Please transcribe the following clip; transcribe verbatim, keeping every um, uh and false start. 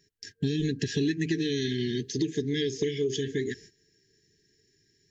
لا، ما انت خلتني كده تدور في دماغي الصراحة ومش عارف اجي.